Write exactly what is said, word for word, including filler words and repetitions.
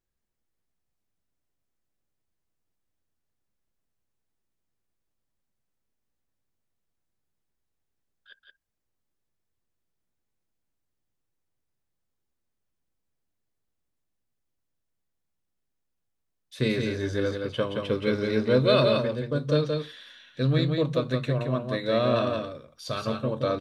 Sí, sí, sí, se la he escuchado muchas veces y es verdad, a fin de cuentas, es muy importante que uno mantenga sano como tal